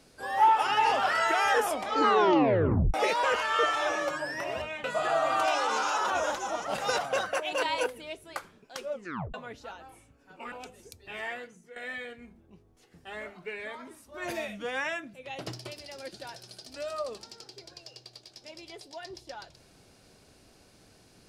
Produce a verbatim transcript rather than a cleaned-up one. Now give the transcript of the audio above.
Oh, guys! Hey guys, seriously, like, no more shots. And then, and then spin it. Then. Hey guys, maybe no more shots. No. Maybe just one shot.